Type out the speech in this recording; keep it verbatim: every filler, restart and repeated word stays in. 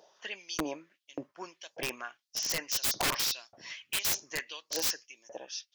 diàmetre mínim en punta prima, sense escorça, és de dotze centímetres.